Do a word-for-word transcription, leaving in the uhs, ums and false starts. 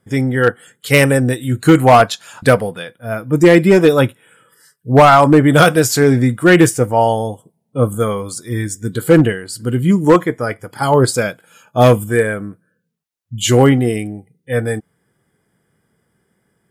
your canon that you could watch doubled it. Uh, but the idea that, like, while maybe not necessarily the greatest of all of those is the Defenders, but if you look at, like, the power set of them joining and then